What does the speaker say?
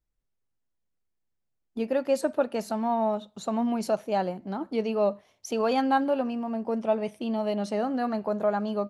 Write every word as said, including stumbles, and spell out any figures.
Yo creo que eso es porque somos somos muy sociales, ¿no? Yo digo, si voy andando, lo mismo me encuentro al vecino de no sé dónde, o me encuentro al amigo